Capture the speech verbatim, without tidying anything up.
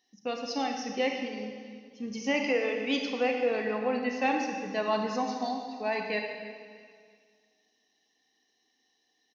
cette conversation avec ce gars qui, qui me disait que lui, il trouvait que le rôle des femmes, c'était d'avoir des enfants, tu vois, et que